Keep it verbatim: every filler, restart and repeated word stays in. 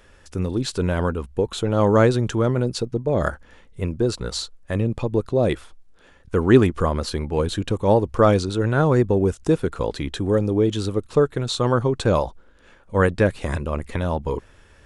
And the least enamored of books are now rising to eminence at the bar, in business, and in public life. The really promising boys who took all the prizes are now able with difficulty to earn the wages of a clerk in a summer hotel, or a deckhand on a canal boat.